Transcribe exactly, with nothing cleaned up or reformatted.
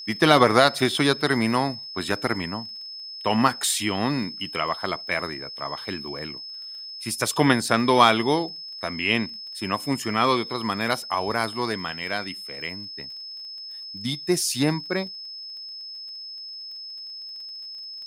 Dite la verdad, si eso ya terminó, pues ya terminó. Toma acción y trabaja la pérdida, trabaja el duelo. Si estás comenzando algo, también. Si no ha funcionado de otras maneras, ahora hazlo de manera diferente. Dite siempre